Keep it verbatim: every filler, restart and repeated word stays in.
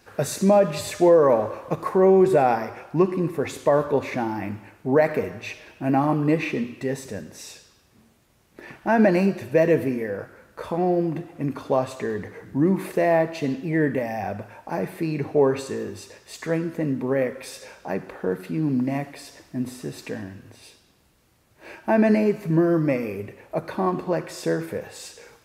A smudge swirl, a crow's eye, looking for sparkle shine, wreckage, an omniscient distance. I'm an eighth vetiver, combed and clustered, roof thatch and ear dab. I feed horses, strengthen bricks, I perfume necks and cisterns. I'm an eighth mermaid, a complex surface,